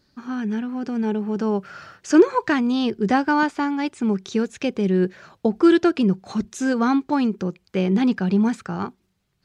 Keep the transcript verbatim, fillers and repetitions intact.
ああ、なるほどなるほど。その他に宇田川さんがいつも気をつけてる送る時のコツ、ワンポイントって何かありますか？